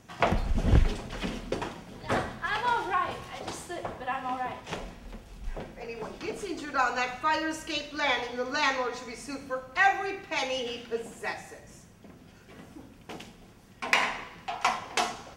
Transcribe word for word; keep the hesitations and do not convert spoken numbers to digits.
I'm all right. I just slipped, but I'm all right. If anyone gets injured on that fire escape landing, the landlord should be sued for every penny he possesses.